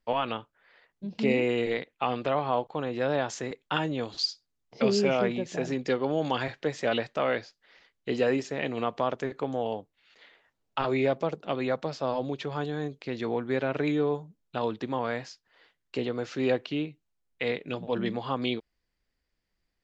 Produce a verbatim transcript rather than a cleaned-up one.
o Ana, Ujú. que han trabajado con ella de hace años. O Sí, sea, sí, y se total. sintió como más especial esta vez. Ella dice en una parte como había, par- había pasado muchos años en que yo volviera a Río, la última vez que yo me fui de aquí, eh, nos Ujú. volvimos amigos.